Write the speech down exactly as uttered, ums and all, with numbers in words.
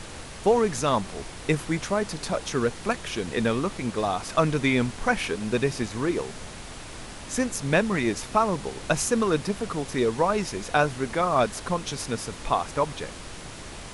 For example, if we try to touch a reflection in a looking glass under the impression that it is real. Since memory is fallible, a similar difficulty arises as regards consciousness of past objects.